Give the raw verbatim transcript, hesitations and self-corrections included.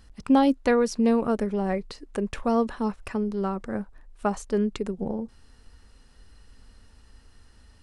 At night there was no other light than twelve half candelabra fastened to the wall.